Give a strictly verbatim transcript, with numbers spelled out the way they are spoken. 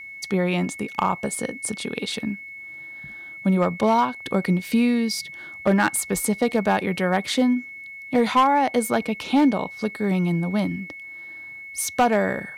experience the opposite situation. When you are blocked or confused or not specific about your direction, your hara is like a candle flickering in the wind. Sputter,